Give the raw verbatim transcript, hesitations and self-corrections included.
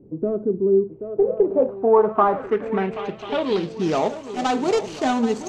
darker blue. It can take four to five, six months to totally heal, and I would have shown this